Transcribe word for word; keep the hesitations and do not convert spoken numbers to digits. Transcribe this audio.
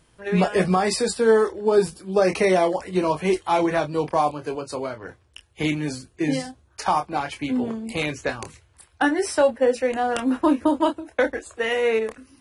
My, if my sister was like, hey, I want, you know, if hey, I would have no problem with it whatsoever. Hayden is, is yeah. top-notch people, mm-hmm. hands down. I'm just so pissed right now that I'm going home on Thursday.